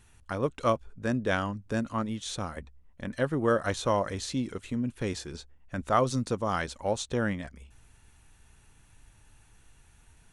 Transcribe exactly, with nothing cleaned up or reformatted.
I looked up, then down, then on each side, and everywhere I saw a sea of human faces and thousands of eyes all staring at me.